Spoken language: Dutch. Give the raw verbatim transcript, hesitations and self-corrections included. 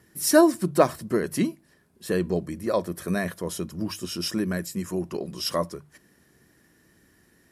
Zelf bedacht, Bertie, zei Bobby, die altijd geneigd was het Woesterse slimheidsniveau te onderschatten.